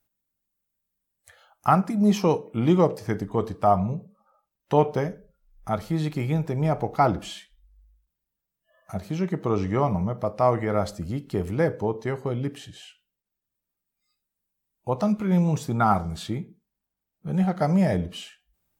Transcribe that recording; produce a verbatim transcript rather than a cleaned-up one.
Αν τιμήσω λίγο από τη θετικότητά μου, τότε αρχίζει και γίνεται μία αποκάλυψη. Αρχίζω και προσγειώνομαι, πατάω γερά στη γη και βλέπω ότι έχω ελλείψεις. Όταν πριν ήμουν στην άρνηση, δεν είχα καμία έλλειψη.